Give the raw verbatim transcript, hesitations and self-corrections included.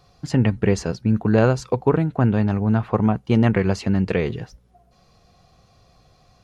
Los problemas entre empresas vinculadas ocurren cuando en alguna forma tienen relación entre ellas.